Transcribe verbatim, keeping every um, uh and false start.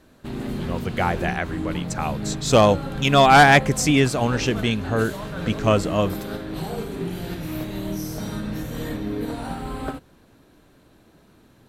you know, the guy that everybody touts. So, you know, I, I could see his ownership being hurt because of